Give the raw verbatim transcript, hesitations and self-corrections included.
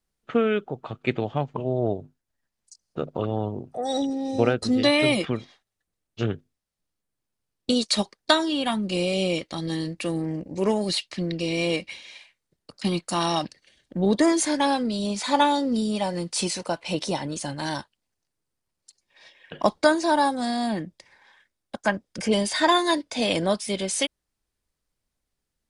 풀 것 같기도 하고, 어, 뭐라 어, 해야 되지? 좀 근데 불, 응, 이 적당이란 게 나는 좀 물어보고 싶은 게, 그러니까 모든 사람이 사랑이라는 지수가 백이 아니잖아. 어떤 사람은 약간 그 사랑한테 에너지를 쓸